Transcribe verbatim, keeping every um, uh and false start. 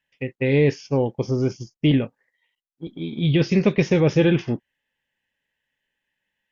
G T S o cosas de ese estilo. Y, y- y yo siento que ese va a ser el futuro.